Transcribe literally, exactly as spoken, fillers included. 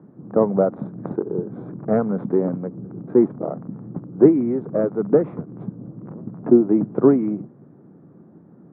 talking about amnesty and the ceasefire. These as additions to the three